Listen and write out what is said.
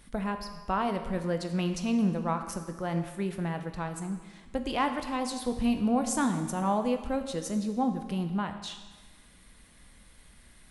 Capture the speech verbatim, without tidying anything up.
perhaps buy the privilege of maintaining the rocks of the glen free from advertising, but the advertisers will paint more signs on all the approaches and you won't have gained much.